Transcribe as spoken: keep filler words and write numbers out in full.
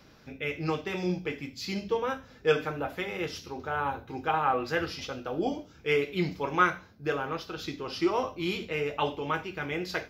eh, notem un petit símptoma, el que hem de fer és trucar, trucar al zero seixanta-u, eh, informar de la nostra situació i eh, automàticament s'activa